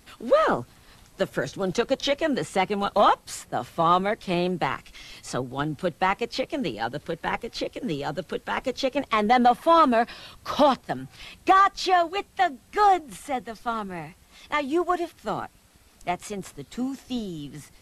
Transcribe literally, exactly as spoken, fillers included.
Well, the first one took a chicken, the second one... Oops, the farmer came back. So one put back a chicken, the other put back a chicken, the other put back a chicken, and then the farmer caught them. "Gotcha with the goods," said the farmer. Now, you would have thought that since the two thieves